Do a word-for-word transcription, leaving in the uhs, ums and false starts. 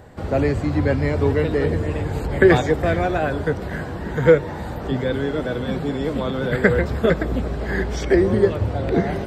चल ए सी जी बैठने हैं दो घंटे पाकिस्तान वाला हाल कि गर्मी में घर में ए सी नहीं है, मॉल में जाके बैठ सही नहीं है।